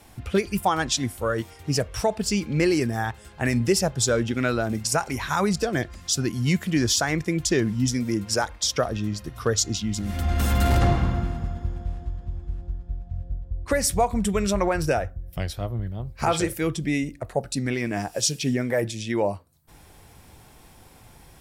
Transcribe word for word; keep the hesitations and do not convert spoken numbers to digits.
completely financially free. He's a property millionaire. And in this episode, you're going to learn exactly how he's done it so that you can do the same thing too, using the exact strategies that Chris is using. Chris, welcome to Winners on a Wednesday. Thanks for having me, man. How does it feel to be a property millionaire at such a young age as you are?